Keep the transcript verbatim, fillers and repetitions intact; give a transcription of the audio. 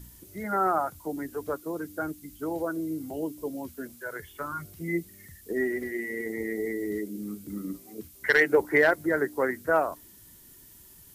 Come giocatore tanti giovani molto molto interessanti, e credo che abbia le qualità